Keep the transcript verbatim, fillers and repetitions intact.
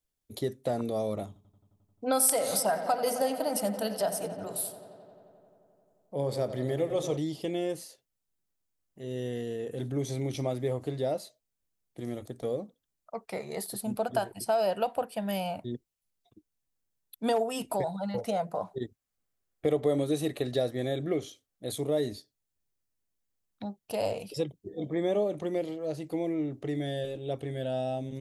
Quietando ahora. No sé, o sea, ¿cuál es la diferencia entre el jazz y el blues? O sea, primero los orígenes. Eh, el blues es mucho más viejo que el jazz, primero que todo. Ok, esto es importante Incluso- saberlo porque me, sí, me ubico en el pero, tiempo. sí, pero podemos decir que el jazz viene del blues, es su raíz. Ok, Es el, el primero, el primer, así como el primer, la primera